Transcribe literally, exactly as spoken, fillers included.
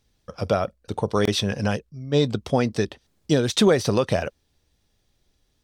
about the corporation. And I made the point that, you know, there's two ways to look at it.